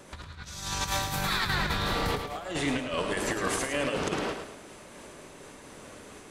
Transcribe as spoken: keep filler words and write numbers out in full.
As you know, if you're a fan of the